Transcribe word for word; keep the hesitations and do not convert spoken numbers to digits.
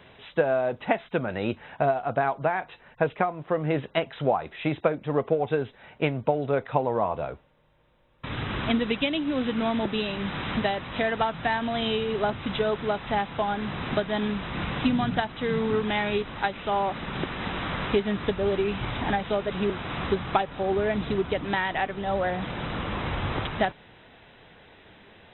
Uh, testimony uh, about that has come from his ex-wife. She spoke to reporters in Boulder, Colorado. In the beginning, he was a normal being that cared about family, loved to joke, loved to have fun. But then a few months after we were married, I saw his instability, and I saw that he was bipolar and he would get mad out of nowhere. That's